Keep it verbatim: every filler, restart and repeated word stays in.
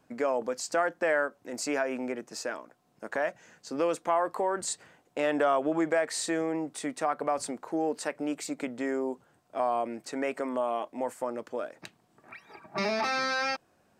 go. But start there and see how you can get it to sound. Okay? So those power chords, and uh, we'll be back soon to talk about some cool techniques you could do um, to make them uh, more fun to play.